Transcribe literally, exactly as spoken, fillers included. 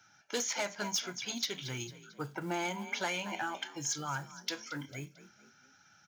This happens repeatedly with the man playing out his life differently.